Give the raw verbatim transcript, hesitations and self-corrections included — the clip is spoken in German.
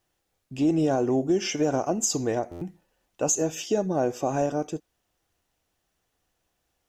Genealogisch wäre anzumerken, dass er viermal verheiratet